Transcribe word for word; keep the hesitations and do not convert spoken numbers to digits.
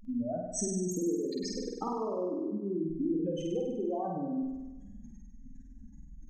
Yeah. So you say it. Oh, because you look at the army,